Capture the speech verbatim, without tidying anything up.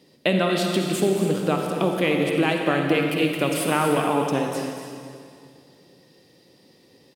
En dan is natuurlijk de volgende gedachte, oké, okay, dus blijkbaar denk ik dat vrouwen altijd